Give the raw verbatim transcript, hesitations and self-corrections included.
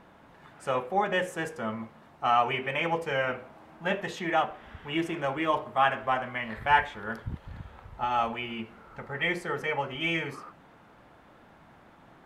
So for this system, uh, we've been able to lift the chute up using the wheels provided by the manufacturer. Uh, we, the producer was able to use